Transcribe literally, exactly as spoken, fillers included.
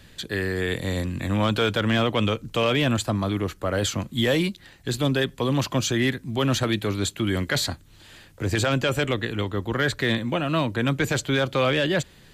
eh, en, en un momento determinado cuando todavía no están maduros para eso. Y ahí es donde podemos conseguir buenos hábitos de estudio en casa. Precisamente hacer lo que, lo que ocurre es que, bueno, no, que no empiece a estudiar todavía ya.